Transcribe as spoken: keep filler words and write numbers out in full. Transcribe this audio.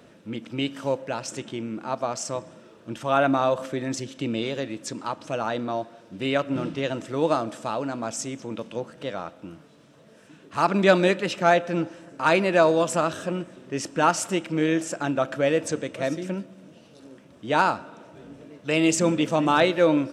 mit Mikroplastik im Abwasser. Und vor allem auch füllen sich die Meere, die zum Abfalleimer werden und deren Flora und Fauna massiv unter Druck geraten. Haben wir Möglichkeiten, eine der Ursachen des Plastikmülls an der Quelle zu bekämpfen? Ja, wenn es um die Vermeidung